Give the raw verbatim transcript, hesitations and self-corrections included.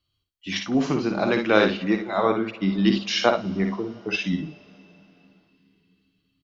Die Stufen sind alle gleich, wirken aber durch die Licht-Schatten-Wirkung verschieden.